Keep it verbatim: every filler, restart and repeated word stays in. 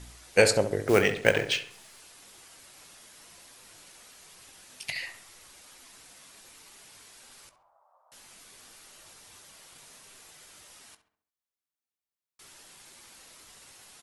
as compared to arranged marriage.